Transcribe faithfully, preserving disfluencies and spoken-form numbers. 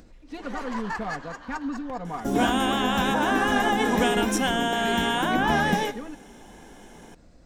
See the better used cars at Kalamazoo Watermark. Right, right on time.